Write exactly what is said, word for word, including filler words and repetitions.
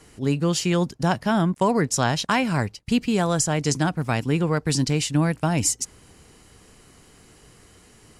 LegalShield.com forward slash iHeart. P P L S I does not provide legal representation or advice.